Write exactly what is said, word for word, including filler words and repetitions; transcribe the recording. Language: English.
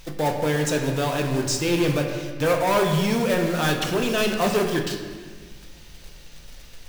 football player inside LaVell Edwards Stadium, but there are you and uh, twenty-nine other of your